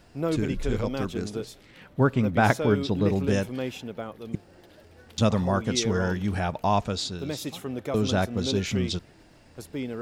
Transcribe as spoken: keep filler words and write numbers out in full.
to, to help their business. Working backwards so a little bit, other markars where you have offices, those acquisitions. Has been